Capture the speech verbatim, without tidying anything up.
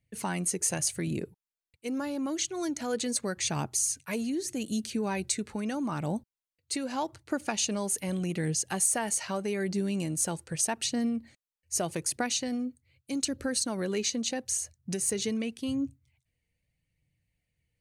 define success for you. In my emotional intelligence workshops, I use the E Q I two point oh model to help professionals and leaders assess how they are doing in self-perception, self-expression, interpersonal relationships, decision-making,